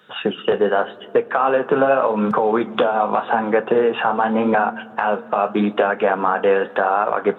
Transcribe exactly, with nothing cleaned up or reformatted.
succederas. ඒ කාලය තුළ Covid වසංගතයේ සාමාන්‍යයෙන් ඇල්ෆා බීටා ගැමා ඩෙල්ටා වගේ